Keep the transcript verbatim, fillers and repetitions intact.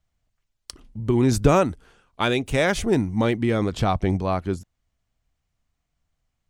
Boone is done. I think Cashman might be on the chopping block as